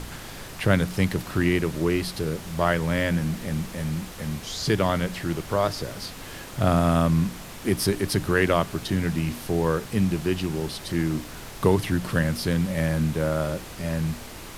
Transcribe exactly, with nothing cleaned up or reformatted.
trying to think of creative ways to buy land and, and, and, and sit on it through the process. Um, it's a, it's a great opportunity for individuals to go through Cranston and uh, and